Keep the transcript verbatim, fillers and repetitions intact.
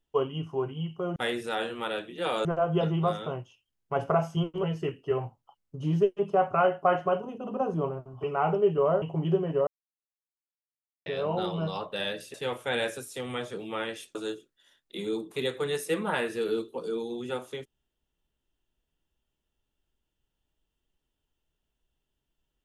ali em Floripa, Paisagem maravilhosa. eu já viajei Aham. bastante. Mas pra cima, conhecer, porque eu, dizem que é a praia- parte mais bonita do Brasil, né? Não tem nada melhor, tem comida melhor. É, Então, não, o né? Nordeste te oferece assim umas, umas coisas. Eu queria conhecer mais. Eu, eu, eu já fui